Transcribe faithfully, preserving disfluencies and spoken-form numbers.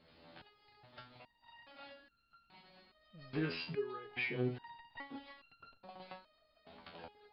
this direction.